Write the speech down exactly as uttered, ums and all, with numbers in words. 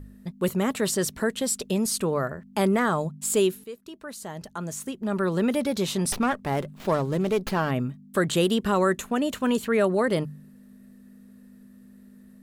with mattresses purchased in-store. And now, save fifty percent on the Sleep Number Limited Edition Smart Bed for a limited time. For J D Power twenty twenty-three award